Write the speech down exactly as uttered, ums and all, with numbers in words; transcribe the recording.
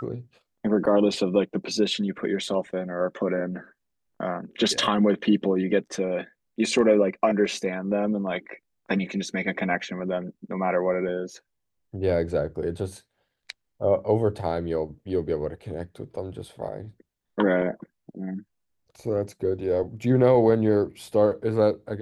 regardless of like the position you put yourself in or are put in, um, just yeah. time with people, you get to, you sort of like understand them, and like, then you can just make a connection with them no matter what it is. Yeah, exactly. It just, uh, over time, you'll, you'll be able to connect with them just fine. Right. Yeah. So that's good. Yeah. Do you know when your start, is that